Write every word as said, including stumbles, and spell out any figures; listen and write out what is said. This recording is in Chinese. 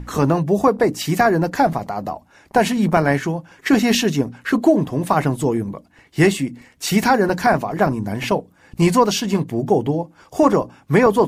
可能不会被其他人的看法打倒，但是一般来说，这些事情是共同发生作用的。也许其他人的看法让你难受，你做的事情不够多，或者没有做